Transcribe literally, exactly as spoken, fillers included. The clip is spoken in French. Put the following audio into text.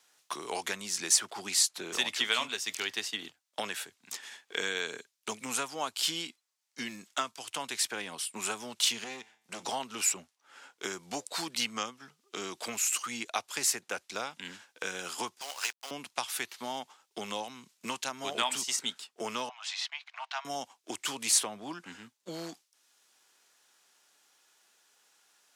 qu'organisent les secouristes. C'est l'équivalent de la sécurité civile. En effet. Euh, donc nous avons acquis une importante expérience. Nous avons tiré de grandes leçons. Euh, beaucoup d'immeubles euh, construits après cette date-là mmh. euh, répondent parfaitement aux normes, notamment aux normes autour, sismiques. Aux normes sismiques, notamment autour d'Istanbul, mmh. où